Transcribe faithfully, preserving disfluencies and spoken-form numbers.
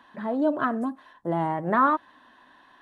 thấy giống anh á, là nó